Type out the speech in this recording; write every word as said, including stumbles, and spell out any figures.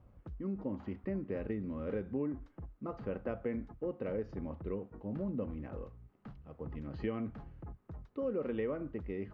y un consistente ritmo de Red Bull, Max Verstappen otra vez se mostró como un dominador. A continuación, todo lo relevante que dejó